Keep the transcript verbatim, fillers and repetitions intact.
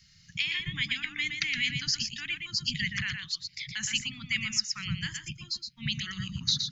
eran mayormente eventos históricos y retratos, así como temas fantásticos o mitológicos.